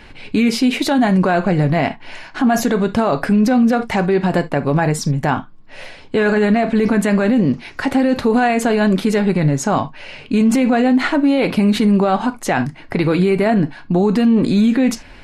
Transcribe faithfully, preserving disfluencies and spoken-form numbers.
일시 휴전안과 관련해 하마스로부터 긍정적 답을 받았다고 말했습니다. 이와 관련해 블링컨 장관은 카타르 도하에서 연 기자회견에서 인질 관련 합의의 갱신과 확장, 그리고 이에 대한 모든 이익을